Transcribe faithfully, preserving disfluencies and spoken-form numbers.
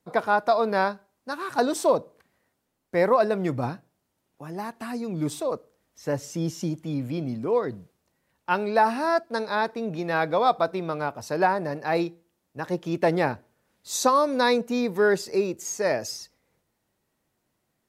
Pagkakataon na nakakalusot. Pero alam nyo ba, wala tayong lusot sa C C T V ni Lord. Ang lahat ng ating ginagawa, pati mga kasalanan, ay nakikita niya. Psalm ninety verse eight says,